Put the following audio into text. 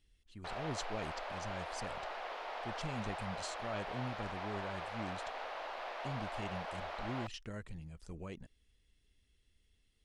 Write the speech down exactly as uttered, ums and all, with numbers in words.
He was always white, as I have said. The change I can describe only by the word I have used, indicating a bluish darkening of the whiteness.